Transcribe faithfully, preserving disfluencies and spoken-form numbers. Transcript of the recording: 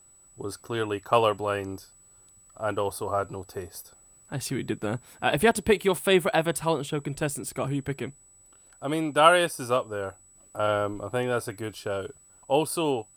was clearly colourblind and also had no taste. I see what you did there. Uh, if you had to pick your favourite ever talent show contestant, Scott, who are you picking? I mean, Darius is up there. Um, I think that's a good shout. Also,